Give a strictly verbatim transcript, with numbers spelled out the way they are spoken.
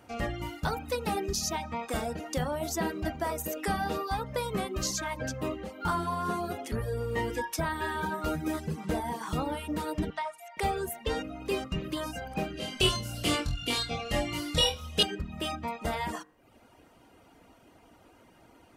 Open and shut, the doors on the bus go open and shut. All through the town, the horn on the bus goes beep, beep, beep. Beep, beep, beep. Beep, beep, beep. The